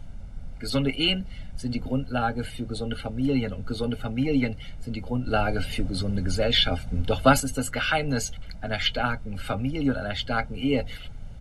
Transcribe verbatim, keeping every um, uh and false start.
Gesunde Ehen sind die Grundlage für gesunde Familien und gesunde Familien sind die Grundlage für gesunde Gesellschaften. Doch was ist das Geheimnis einer starken Familie und einer starken Ehe?